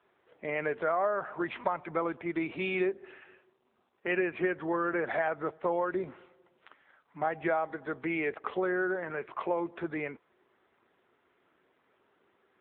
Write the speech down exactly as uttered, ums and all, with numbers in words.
And it's our responsibility to heed it. It is His word. It has authority. My job is to be as clear and as close to the